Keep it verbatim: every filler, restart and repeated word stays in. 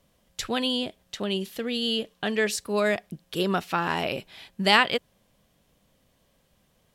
twenty twenty-three underscore gamify. That is